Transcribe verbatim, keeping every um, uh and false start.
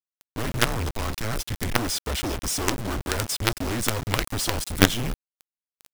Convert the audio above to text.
Right now on the podcast, you can hear a special episode where Brad Smith lays out Microsoft's vision